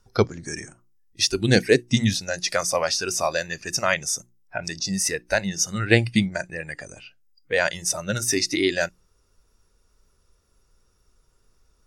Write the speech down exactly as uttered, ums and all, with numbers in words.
kabul görüyor. İşte bu nefret din yüzünden çıkan savaşları sağlayan nefretin aynısı. Hem de cinsiyetten insanın renk pigmentlerine kadar veya insanların seçtiği eylem